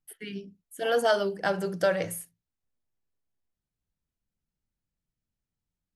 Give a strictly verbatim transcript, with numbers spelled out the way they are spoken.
Sí, son los adu- abductores.